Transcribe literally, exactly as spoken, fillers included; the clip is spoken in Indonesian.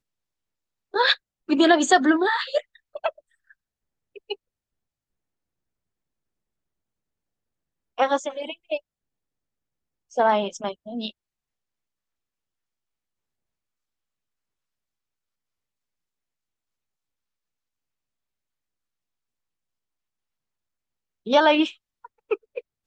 Hah? Bintila bisa belum lahir? Kakak sendiri nih, selain selain nyanyi. Iya lagi.